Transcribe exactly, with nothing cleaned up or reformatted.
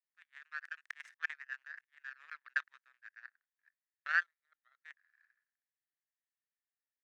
ఏమాత్రం తీసుకునే విధంగా ఈయన రోల్ ఉండబోతుందట.